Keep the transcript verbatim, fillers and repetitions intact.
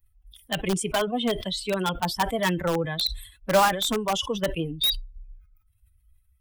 La principal vegetació en el passat eren roures, però ara són boscos de pins.